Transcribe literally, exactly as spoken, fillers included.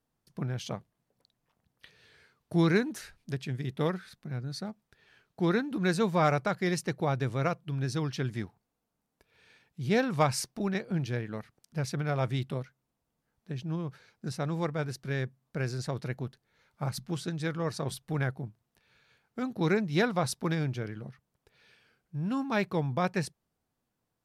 spune așa: curând, deci în viitor, spunea dânsa, curând Dumnezeu va arăta că El este cu adevărat Dumnezeul cel viu. El va spune îngerilor, de asemenea la viitor. Deci nu, dânsa nu vorbea despre prezent sau trecut. A spus îngerilor sau spune acum. În curând El va spune îngerilor: nu mai combateți